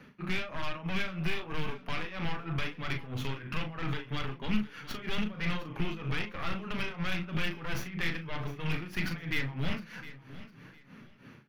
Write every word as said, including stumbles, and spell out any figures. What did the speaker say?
ரொம்பவே வந்து ஒரு ஒரு பழைய மாடல் பைக் மாதிரி இருக்கும். ஸோ ரெட்ரோ மாடல் பைக் மாதிரி இருக்கும். ஸோ இது வந்து பார்த்தீங்கன்னா ஒரு க்ரூசர் பைக். அது மட்டும் இல்லாமல் இந்த பைக்கோட சீட் ஹைட்னு பார்க்கும்போது உங்களுக்கு சிக்ஸ் நைன்டி எம்எம்